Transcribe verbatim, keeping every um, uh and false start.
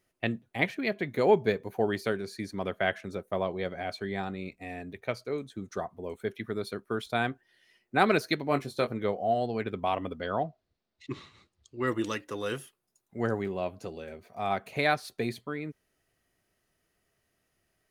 And actually, we have to go a bit before we start to see some other factions that fell out. We have Asuryani and Custodes who've dropped below fifty for this first time. Now I'm going to skip a bunch of stuff and go all the way to the bottom of the barrel. Where we like to live. Where we love to live. Uh, Chaos Space Marines.